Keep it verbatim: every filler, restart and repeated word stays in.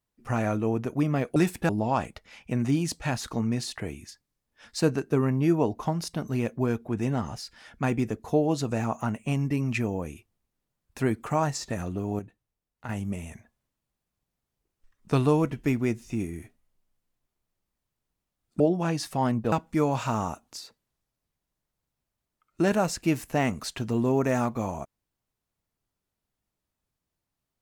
Pray, our Lord, that we may lift a light in these Paschal mysteries, so that the renewal constantly at work within us may be the cause of our unending joy. Through Christ our Lord. Amen. The Lord be with you. Always find up your hearts. Let us give thanks to the Lord our God.